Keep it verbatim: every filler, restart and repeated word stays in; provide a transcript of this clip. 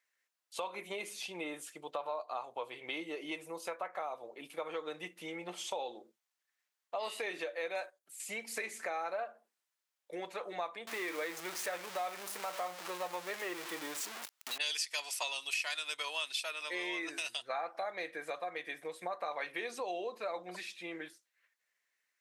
Só que tinha esses chineses que botavam a roupa vermelha e eles não se atacavam. Ele ficava jogando de time no solo. Ou seja, era cinco, seis caras contra o mapa inteiro. Aí eles meio que se ajudavam e não se matavam porque usavam vermelho, entendeu? Eles ficavam falando China number one, China number one. Exatamente, exatamente. Eles não se matavam. Às vezes ou outra, alguns streamers